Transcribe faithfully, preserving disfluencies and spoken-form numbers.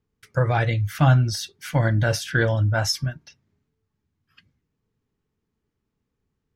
providing funds for industrial investment.